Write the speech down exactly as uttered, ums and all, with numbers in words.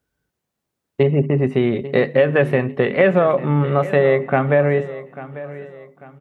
Sí, sí, sí, sí, sí, e- es decente. Eso, mm, no sé, Cranberries.